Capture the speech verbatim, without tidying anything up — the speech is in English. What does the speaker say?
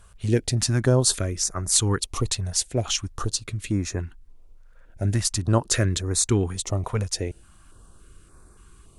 He looked into the girl's face and saw its prettiness flush with pretty confusion, and this did not tend to restore his tranquillity.